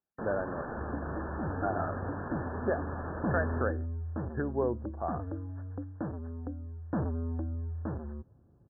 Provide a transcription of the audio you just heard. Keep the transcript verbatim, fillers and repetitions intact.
that I know. Um, yeah, track three, Two Worlds Apart.